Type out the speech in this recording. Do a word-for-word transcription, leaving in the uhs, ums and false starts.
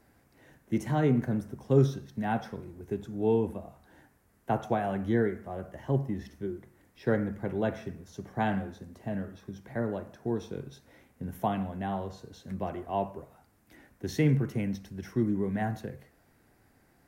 The Italian comes the closest, naturally, with its uova. That's why Alighieri thought it the healthiest food, sharing the predilection with sopranos and tenors whose pear-like torsos, in the final analysis, embody opera. The same pertains to the truly romantic.